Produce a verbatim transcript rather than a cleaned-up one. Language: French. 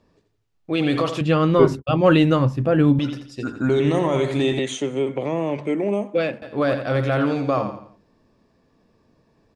Oui, mais quand je te dis un nain, c'est Le, vraiment les nains, c'est pas le hobbit. C'est... le nain avec les, les cheveux bruns un peu longs là? Ouais, ouais, avec la longue barbe.